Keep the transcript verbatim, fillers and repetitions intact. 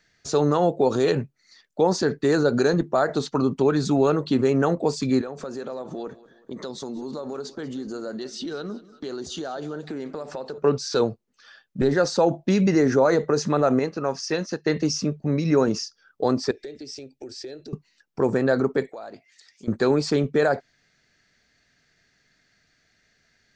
não ocorrer, com certeza, grande parte dos produtores o ano que vem não conseguirão fazer a lavoura. Então, são duas lavouras perdidas, a desse ano pela estiagem e o ano que vem pela falta de produção. Veja só o P I B de Jóia, aproximadamente novecentos e setenta e cinco milhões, onde setenta e cinco por cento provém da agropecuária. Então, isso é imperativo.